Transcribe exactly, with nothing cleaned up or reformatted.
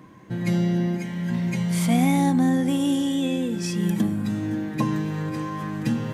Family is you.